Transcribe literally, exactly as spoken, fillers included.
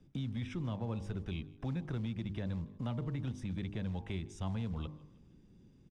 ഈ വിഷു നവവത്സരത്തിൽ പുനഃക്രമീകരിക്കാനും നടപടികൾ സ്വീകരിക്കാനുമൊക്കെ സമയമുള്ളത്.